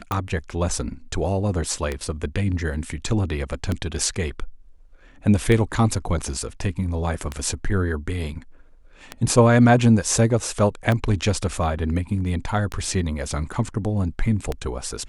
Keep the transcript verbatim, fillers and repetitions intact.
object lesson to all other slaves of the danger and futility of attempted escape, and the fatal consequences of taking the life of a superior being, and so I imagine that Sagoths felt amply justified in making the entire proceeding as uncomfortable and painful to us as